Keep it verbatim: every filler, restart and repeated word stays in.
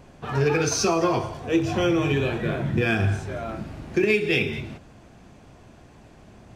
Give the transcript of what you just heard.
They're going to sod off. They turn on you like that. Yeah. Good evening.